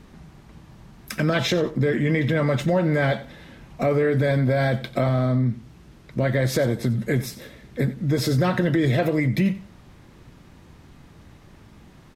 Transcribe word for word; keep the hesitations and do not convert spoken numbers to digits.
I'm not sure that you need to know much more than that, other than that, um, like I said, it's a, it's it, this is not going to be heavily deep.